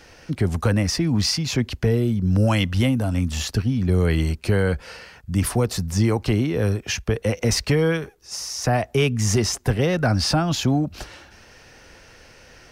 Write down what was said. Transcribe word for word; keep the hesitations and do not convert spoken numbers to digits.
que vous connaissez aussi ceux qui payent moins bien dans l'industrie, là, et que des fois, tu te dis, OK, euh, je peux, est-ce que ça existerait dans le sens où